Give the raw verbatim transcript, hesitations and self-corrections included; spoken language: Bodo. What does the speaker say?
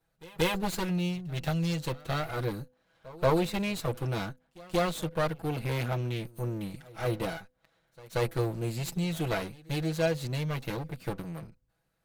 बे बोसोरनि बिथांनि जोबथा आरो बावैसोनि सावथुना क्या सुपार कूल है हमनि उननि आयदा, जायखौ नैजिस्नि जुलाइ नैरोजा जिनै मायथाइयाव बेखेवदोंमोन।